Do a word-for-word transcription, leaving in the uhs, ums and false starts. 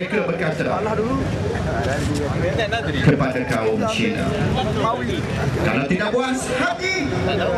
Mereka berkata kepada kaum Cina, kalau tidak puas hati